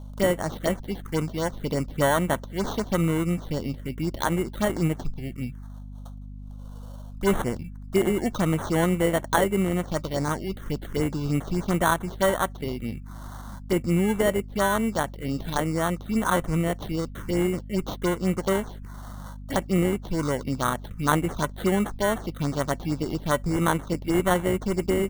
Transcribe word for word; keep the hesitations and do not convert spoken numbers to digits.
stellt als rechtlich grundlos für den Plan, das russische Vermögen für einen Kredit an die Ukraine zu bieten. Brüssel. Die E U-Kommission will das allgemeine Verbrenner-Utrittsregelprinzip von Datenstell abwägen. Die G N U werde planen, dass in Thailand kein Alkohol C O zwei Utstoßen groß, das nicht zulassen wird. Man die Fraktionsboss, die konservative E V P Manfred Weber will für die Bild,